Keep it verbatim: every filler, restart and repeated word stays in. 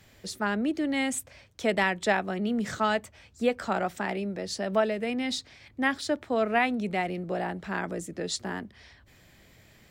و میدونست که در جوانی میخواد یک کارآفرین بشه. والدینش نقش پررنگی در این بلند پروازی داشتن.